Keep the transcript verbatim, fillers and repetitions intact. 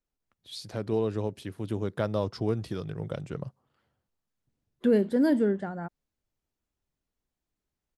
洗太多了之后皮肤就会干到出问题的那种感觉嘛。对，真的就是这样的。